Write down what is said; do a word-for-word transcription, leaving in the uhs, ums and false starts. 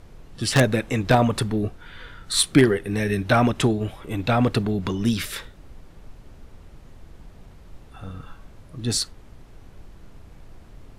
Just had that indomitable spirit and that indomitable, indomitable belief. Uh, I'm just